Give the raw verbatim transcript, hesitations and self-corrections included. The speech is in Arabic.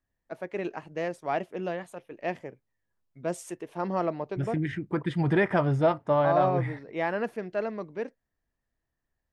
فاكر الاحداث وعارف ايه اللي هيحصل في الاخر، بس تفهمها لما بس تكبر. مش كنتش مدركها بالظبط، اه يا اه لهوي. بز... يعني انا فهمتها لما كبرت.